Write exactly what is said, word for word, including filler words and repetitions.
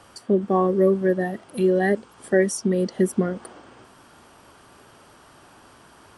football rover that Aylett first made his mark.